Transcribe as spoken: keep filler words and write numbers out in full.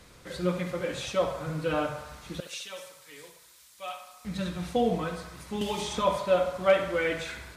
So looking for a bit of shock and uh, she was like shelf appeal, but in terms of performance, forged, softer, great wedge,